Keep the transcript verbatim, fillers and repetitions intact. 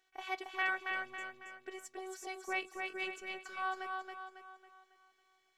a head of hair, but it's also great, great, great, great, calm.